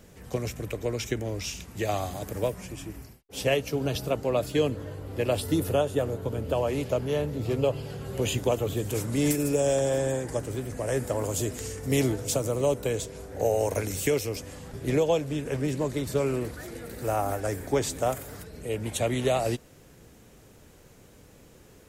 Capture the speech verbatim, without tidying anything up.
Con los protocolos que hemos ya aprobado, sí, sí. Se ha hecho una extrapolación de las cifras, ya lo he comentado ahí también, diciendo, pues si cuatrocientos mil, eh, cuatrocientos cuarenta o algo así, mil sacerdotes o religiosos. Y luego el, el mismo que hizo el, la, la encuesta, eh, Michavilla,